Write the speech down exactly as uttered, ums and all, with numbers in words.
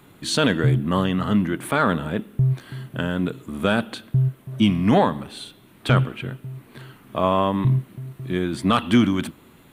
centigrade, nine hundred Fahrenheit, and that enormous temperature um, is not due to its